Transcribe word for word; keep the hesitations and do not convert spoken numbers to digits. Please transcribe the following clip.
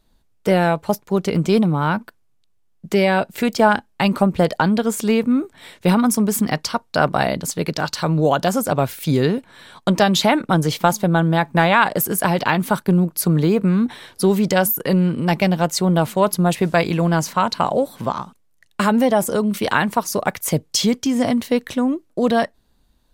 der Postbote in Dänemark, der führt ja ein komplett anderes Leben. Wir haben uns so ein bisschen ertappt dabei, dass wir gedacht haben, wow, das ist aber viel. Und dann schämt man sich fast, wenn man merkt, naja, es ist halt einfach genug zum Leben, so wie das in einer Generation davor, zum Beispiel bei Ilonas Vater auch war. Haben wir das irgendwie einfach so akzeptiert, diese Entwicklung? Oder